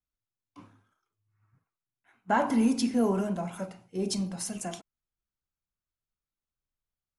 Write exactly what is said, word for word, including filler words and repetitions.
Баатар ээжийнхээ өрөөнд ороход ээж нь тусал залав.